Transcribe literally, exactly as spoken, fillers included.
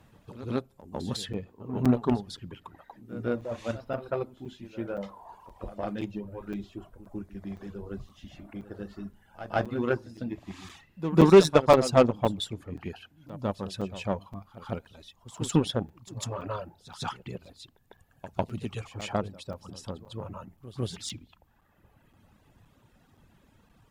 غلط او مسح هم لكم مسح بالکل د افغانستان خلک پوښي چې دا پخوانی جمهور رئیس په کور کې دی د ورځې چې شي کې کده چې عادي ورځ څنګه کېږي د ورځې د خاص د خام مصروف هم ډیر د افغانستان شاوخوا خلک راځي خصوصا ځوانان سخت ډیر راځي او په دې ډیر خوشاله چې د افغانستان ځوانان روزل شوي